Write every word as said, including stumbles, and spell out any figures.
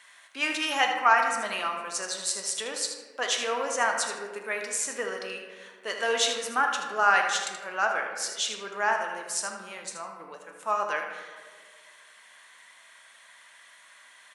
Beauty had quite as many offers as her sisters, but she always answered with the greatest civility that though she was much obliged to her lovers, she would rather live some years longer with her father